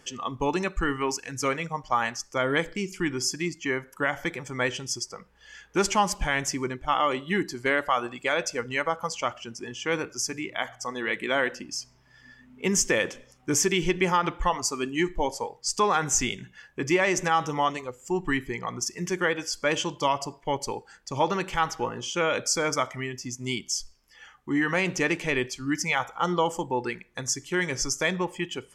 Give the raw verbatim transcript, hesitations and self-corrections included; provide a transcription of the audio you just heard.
on building approvals and zoning compliance directly through the city's geographic information system. This transparency would empower you to verify the legality of nearby constructions and ensure that the city acts on irregularities. Instead, the city hid behind a promise of a new portal, still unseen. The D A is now demanding a full briefing on this integrated spatial data portal to hold them accountable and ensure it serves our community's needs. We remain dedicated to rooting out unlawful building and securing a sustainable future